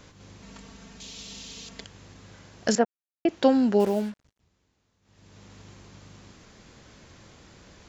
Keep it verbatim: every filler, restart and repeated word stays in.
запусти тум бурум